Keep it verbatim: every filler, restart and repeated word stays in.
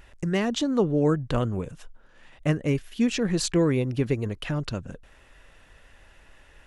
Imagine the war done with, and a future historian giving an account of it.